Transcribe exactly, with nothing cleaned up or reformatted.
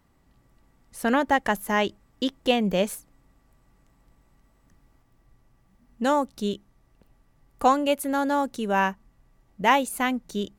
その他火災いっけんです。納期。今月の納期はだいさんき